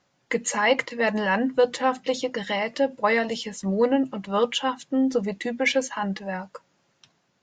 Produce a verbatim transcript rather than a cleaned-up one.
Gezeigt werden landwirtschaftliche Geräte, bäuerliches Wohnen und Wirtschaften sowie typisches Handwerk.